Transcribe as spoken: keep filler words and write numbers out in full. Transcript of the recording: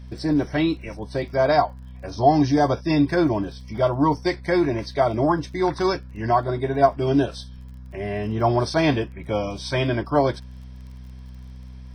that's in the paint, it will take that out. As long as you have a thin coat on this. If you got a real thick coat and it's got an orange feel to it, you're not going to get it out doing this. And you don't want to sand it, because sanding acrylics